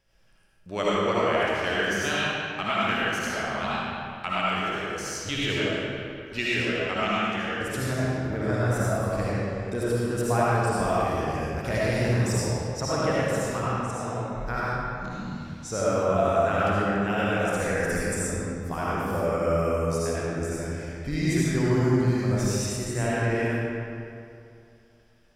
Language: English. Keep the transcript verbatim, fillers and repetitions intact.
What, what do I have to carry this now? I'm not carrying this now. I'm not going to carry this. You do it. You do it. I'm not going to carry this. Okay. There's, there's five minutes above. Okay, I can't handle this. Someone get this. Come on. Someone. Ah. So, uh, now I'm none of that's carries to get some final photos and everything. These are going to be my Saturday.